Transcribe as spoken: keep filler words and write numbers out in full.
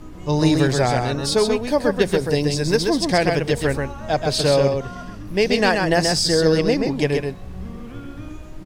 Believers on. And so we covered different things, and this one's kind of a different episode. Maybe not necessarily, maybe we'll get it